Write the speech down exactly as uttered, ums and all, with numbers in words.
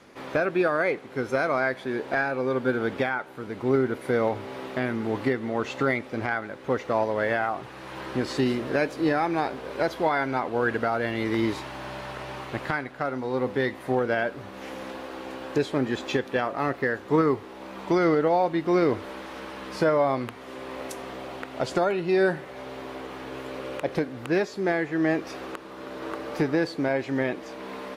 That'll be alright, because that'll actually add a little bit of a gap for the glue to fill and will give more strength than having it pushed all the way out. You'll see, that's, you know, I'm not, that's why I'm not worried about any of these. I kind of cut them a little big for that. This one just chipped out. I don't care. Glue. Glue. It'll all be glue. So, um, I started here. I took this measurement to this measurement